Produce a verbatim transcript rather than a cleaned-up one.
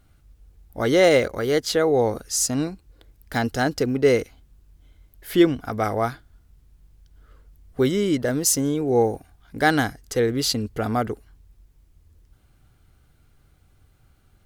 ɔyɛ ɔyɛ kyerɛ wɔ sen kantanta mu dɛ film abawa wɔyi dame sen wɔ Ghana television pramado